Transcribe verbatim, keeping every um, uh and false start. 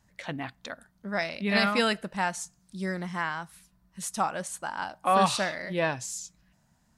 connector. Right. You and know? I feel like the past year and a half has taught us that for oh, sure. Yes.